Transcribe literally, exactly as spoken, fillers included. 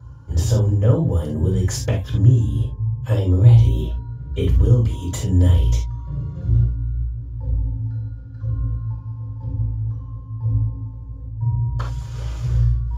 so no one will expect me. I'm ready. It will be tonight.